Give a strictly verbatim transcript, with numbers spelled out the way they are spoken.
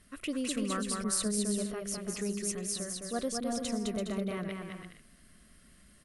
After these After remarks concerning the effects of the dream sensor, let us now turn to their dynamic.